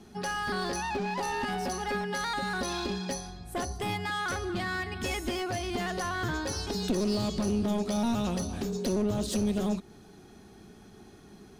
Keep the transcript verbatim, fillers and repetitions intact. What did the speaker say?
तोला बंदाऊंगा तोला सुमिराऊंगा।